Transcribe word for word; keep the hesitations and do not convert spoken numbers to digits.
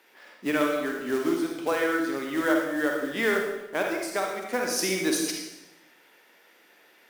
You know, you're, you're losing players, you know, year after year after year. And I think, Scott, we've kind of seen this